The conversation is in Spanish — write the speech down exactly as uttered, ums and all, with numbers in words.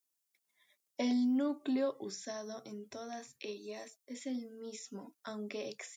El núcleo usado en todas ellas es el mismo, aunque existen